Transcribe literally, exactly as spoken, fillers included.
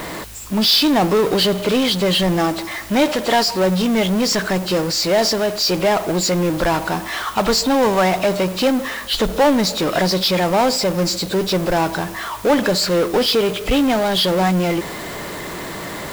Мужчина был уже трижды женат. На этот раз Владимир не захотел связывать себя узами брака, обосновывая это тем, что полностью разочаровался в институте брака. Ольга, в свою очередь, приняла желание